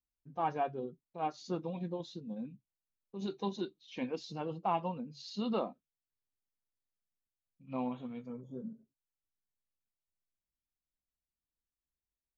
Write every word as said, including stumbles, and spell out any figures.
大家的大家吃的东西都是能，都是都是选择食材都是大家都能吃的，那我什么意思？就是